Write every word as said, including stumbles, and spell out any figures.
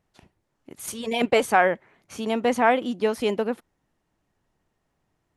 sin empezar, sin empezar, y yo siento que